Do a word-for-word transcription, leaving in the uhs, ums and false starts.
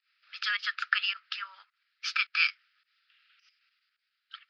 めちゃめちゃ作り置きをしてて、